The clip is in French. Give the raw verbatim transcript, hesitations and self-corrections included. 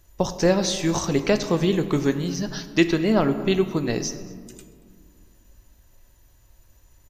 portèrent sur les quatre villes que Venise détenait dans le Péloponnèse.